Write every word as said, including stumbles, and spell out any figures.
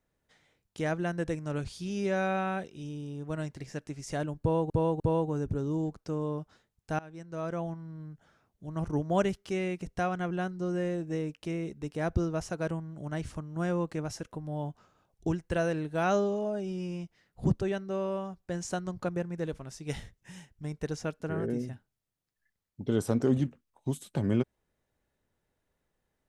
que hablan de tecnología y, bueno, de inteligencia artificial un poco, poco, poco, de producto. Estaba viendo ahora un, unos rumores que, que estaban hablando de, de, que, de que Apple va a sacar un, un iPhone nuevo que va a ser como ultra delgado, y justo yo ando pensando en cambiar mi teléfono, así que me interesó harto la Ok, noticia. interesante. Oye, justo también